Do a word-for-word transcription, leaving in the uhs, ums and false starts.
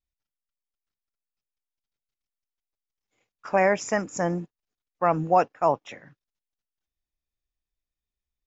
Claire Simpson from WhatCulture!